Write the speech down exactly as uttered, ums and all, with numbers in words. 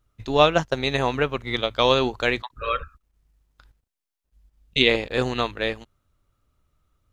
Tú hablas también es hombre porque lo acabo de buscar y comprobar. Sí, es, es un hombre. Es un-